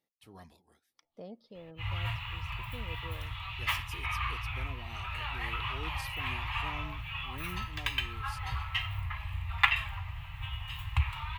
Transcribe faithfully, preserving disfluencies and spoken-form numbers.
to Rumble, Ruth. Thank you. I'm glad to be speaking with you. Yes, it's it's it's been a while, but your words from that film ring in my ears.